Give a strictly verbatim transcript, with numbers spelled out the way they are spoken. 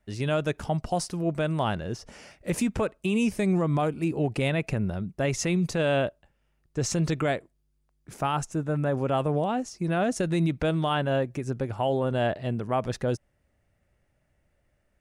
You know, the compostable bin liners, if you put anything remotely organic in them, they seem to disintegrate faster than they would otherwise, you know? So then your bin liner gets a big hole in it and the rubbish goes